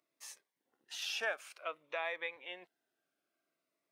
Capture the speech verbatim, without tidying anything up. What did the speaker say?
shift of diving into